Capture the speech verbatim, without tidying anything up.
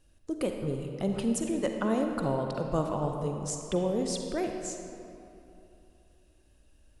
Look at me and consider that I am called, above all things, Doris Brace.